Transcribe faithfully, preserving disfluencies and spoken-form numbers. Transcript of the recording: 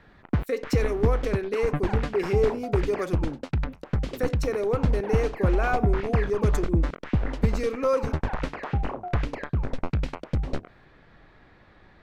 feccere wotere nde ko yimɓe heeriɓe joɓata ɗum feccere wonde nde ko laamu ngu yoɓata ɗum pijirloji